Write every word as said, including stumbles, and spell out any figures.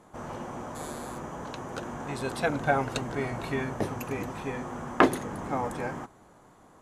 These are ten pounds from B and Q, from B and Q, Carjack.